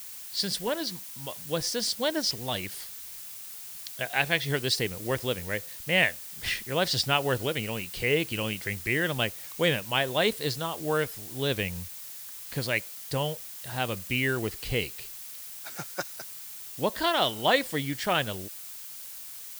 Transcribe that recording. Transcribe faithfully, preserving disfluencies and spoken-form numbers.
Since when is was since when is life? I've actually heard this statement: worth living, right? Man, your life's just not worth living. You don't eat cake, you don't eat drink beer, and I'm like, wait a minute, my life is not worth living because I don't have a beer with cake. What kind of life are you trying to?